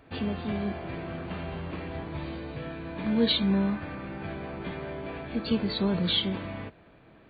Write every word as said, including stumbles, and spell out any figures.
情的记忆，你为什么要记得所有的事？